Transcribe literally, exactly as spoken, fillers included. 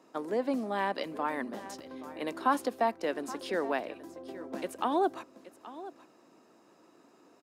a living lab environment in a cost-effective and secure way. It's all a part